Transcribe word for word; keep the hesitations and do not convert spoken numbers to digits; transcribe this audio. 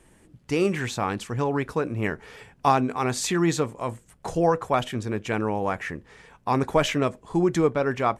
danger signs for Hillary Clinton here on, on a series of, of core questions in a general election. On the question of who would do a better job